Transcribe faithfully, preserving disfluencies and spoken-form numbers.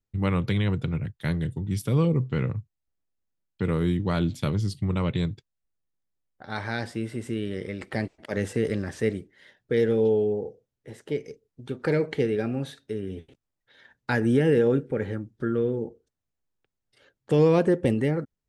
Bueno, técnicamente no era Kanga Conquistador, pero, pero igual, ¿sabes? Es como una variante. Ajá, sí, sí, sí, el Kang que aparece en la serie. Pero es que yo creo que, digamos, eh, a día de hoy, por ejemplo, todo va a depender.